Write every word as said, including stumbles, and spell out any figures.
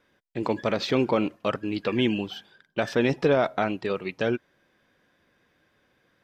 En comparación con "Ornithomimus", la fenestra anteorbital